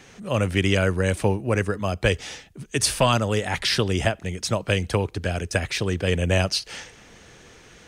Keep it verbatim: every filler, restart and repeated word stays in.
on a video ref or whatever it might be. It's finally actually happening. It's not being talked about. It's actually been announced.